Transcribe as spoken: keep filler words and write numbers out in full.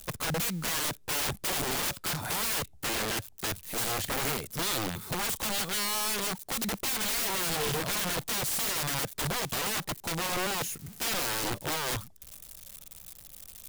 jotka diggailette ja puhuu, jotka heittelette ja myöskin heitä. Mm. Mä uskon, että kuitenkin päivän ilmailuihin on taas sellainen, että huutolaatikko voi myös tänään olla